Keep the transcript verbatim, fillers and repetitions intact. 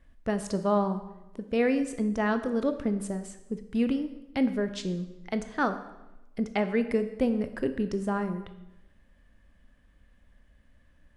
Best of all, the fairies endowed the little princess with beauty and virtue and health and every good thing that could be desired.